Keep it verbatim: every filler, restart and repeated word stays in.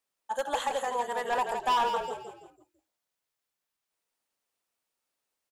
هتطلع حاجه ثانيه غير اللي انا كنتها عندكم.